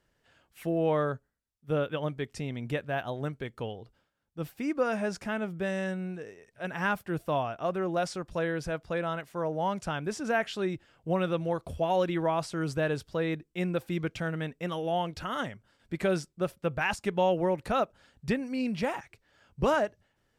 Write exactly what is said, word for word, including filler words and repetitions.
for the, the Olympic team and get that Olympic gold. The FIBA has kind of been an afterthought. Other lesser players have played on it for a long time. This is actually one of the more quality rosters that has played in the FIBA tournament in a long time, because the the Basketball World Cup didn't mean jack. But